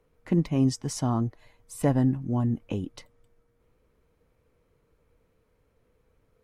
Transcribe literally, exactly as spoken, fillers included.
contains the song seven one eight.